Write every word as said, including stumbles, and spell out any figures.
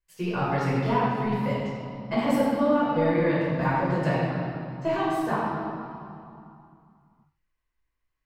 C offers a gap-free fit and has a pull-out barrier at the back of the diaper to help stop